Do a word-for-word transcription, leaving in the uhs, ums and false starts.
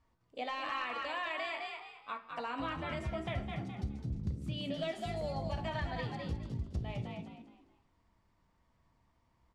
ఇలా ఆడితో ఆడే అక్కలా మాట్లాడేసుకుంటాడు. సీన్ గడు సూపర్ కదా మరి.